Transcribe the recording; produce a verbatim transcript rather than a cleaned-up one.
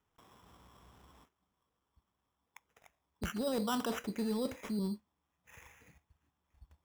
сделай банковский перевод сыну